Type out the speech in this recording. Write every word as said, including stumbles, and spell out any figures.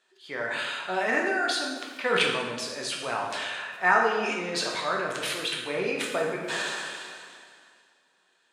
here. Uh, and then there are some character moments as well. Allie is a part of the first wave by